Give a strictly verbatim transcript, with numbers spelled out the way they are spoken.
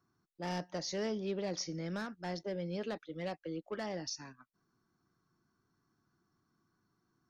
L'adaptació del llibre al cinema va esdevenir la primera pel·lícula de la saga.